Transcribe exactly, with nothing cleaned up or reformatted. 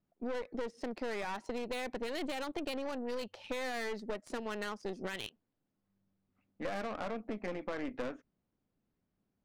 we're, there's some curiosity there, but at the end of the day, I don't think anyone really cares what someone else is running. Yeah, I don't I don't think anybody does